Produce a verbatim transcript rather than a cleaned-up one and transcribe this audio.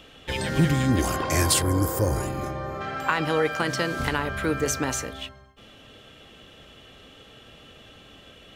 Who do you want answering the phone? I'm Hillary Clinton, and I approve this message.